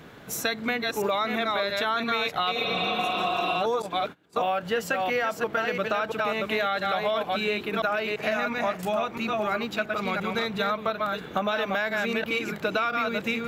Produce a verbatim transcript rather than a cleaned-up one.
Segment उड़ान है पहचान में आप, और जैसा कि आपको पहले बता चुके हैं कि आज लाहौर की एक इंतहाई अहम और बहुत ही पुरानी छत पर मौजूद हैं, जहां पर हमारे मैगजीन की इब्तिदा भी हुई थी।